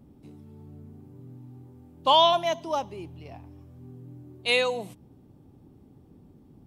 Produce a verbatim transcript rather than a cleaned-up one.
Tome a tua Bíblia. Eu